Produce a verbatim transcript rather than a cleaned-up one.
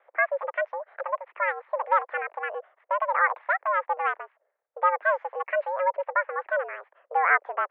Passing through the country, and the little squires who would rarely come up to London spoke of it all exactly as did the rappers. There were parishes in the country in which Mister Boffin was canonized, though out to that